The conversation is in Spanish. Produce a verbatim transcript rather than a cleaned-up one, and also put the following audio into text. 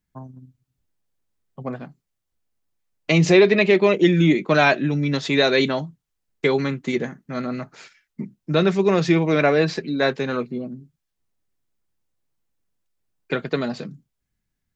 Um, voy a poner- En serio tiene que ver con, il- con la luminosidad, ahí no. Que es mentira. No, no, no. ¿Dónde fue conocido por primera vez la tecnología? Creo que te me la sé.